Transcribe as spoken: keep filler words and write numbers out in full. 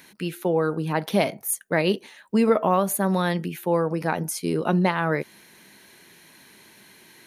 before we had kids, right? We were all someone before we got into a marriage.